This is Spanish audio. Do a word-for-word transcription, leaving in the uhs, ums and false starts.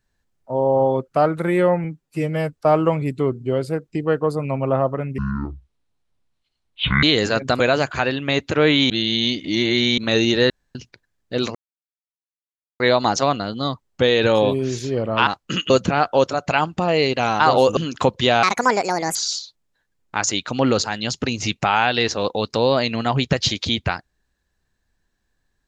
O tal río tiene tal longitud. Yo ese tipo de cosas no me las aprendí. Sí, exactamente. Era sacar el metro y, y- y medir el, el río Amazonas, ¿no? Pero Sí, sí, era algo ah, otra, otra trampa era ah, o- así. copiar como lo- lo- los, así como los años principales o, o todo en una hojita chiquita.